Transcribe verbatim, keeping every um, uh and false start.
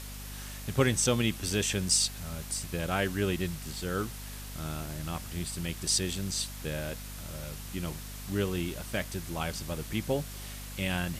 and put in so many positions uh, that I really didn't deserve, uh, and opportunities to make decisions that uh, you know really affected the lives of other people. And